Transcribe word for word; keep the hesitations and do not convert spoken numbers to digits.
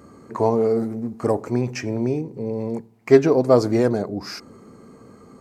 krokmi, činmi. Keďže od vás vieme už